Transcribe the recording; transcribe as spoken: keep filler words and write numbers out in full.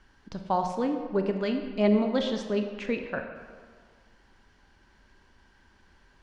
to falsely, wickedly, and maliciously treat her.